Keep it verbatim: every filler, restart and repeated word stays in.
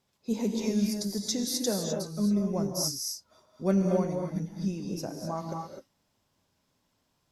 He had used the two stones only once, one morning when he was at market.